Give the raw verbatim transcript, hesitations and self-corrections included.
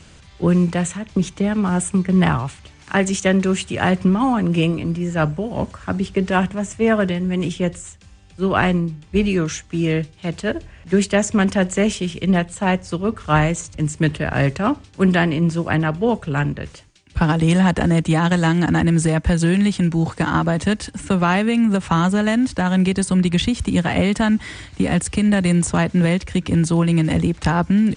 Und das hat mich dermaßen genervt. Als ich dann durch die alten Mauern ging in dieser Burg, habe ich gedacht, was wäre denn, wenn ich jetzt so ein Videospiel hätte, durch das man tatsächlich in der Zeit zurückreist ins Mittelalter und dann in so einer Burg landet. Parallel hat Annette jahrelang an einem sehr persönlichen Buch gearbeitet, Surviving the Fatherland. Darin geht es um die Geschichte ihrer Eltern, die als Kinder den Zweiten Weltkrieg in Solingen erlebt haben.